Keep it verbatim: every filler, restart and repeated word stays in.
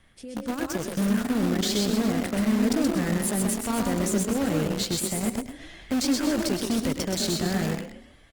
He had brought it from home where she had lived when her little grandson's father was a boy, she said, and she hoped to keep it till she died.